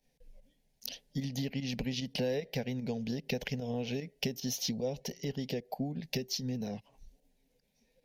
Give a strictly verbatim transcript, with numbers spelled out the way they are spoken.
Il dirige Brigitte Lahaie, Karine Gambier, Catherine Ringer, Cathy Stewart, Erika Kuhl, Cathy Ménard.